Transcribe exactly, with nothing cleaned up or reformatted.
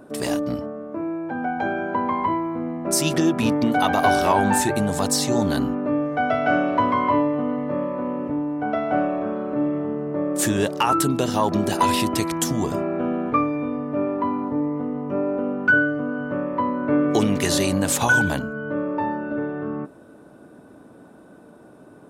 werden. Ziegel bieten aber auch Raum für Innovationen. Für atemberaubende Architektur. Ungesehene Formen.